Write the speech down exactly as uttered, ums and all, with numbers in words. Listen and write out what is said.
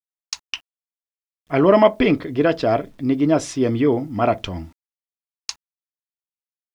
Aluora ma pink gi rachar nigi nyasiem yo maratong'.